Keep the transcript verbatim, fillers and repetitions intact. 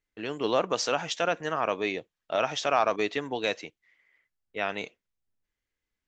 مليون دولار بس راح اشترى اتنين عربية، آه، راح اشترى عربيتين بوجاتي يعني.